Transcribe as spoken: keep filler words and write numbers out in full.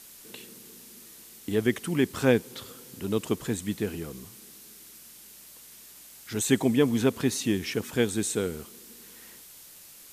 et avec tous les prêtres de notre presbytérium. Je sais combien vous appréciez, chers frères et sœurs,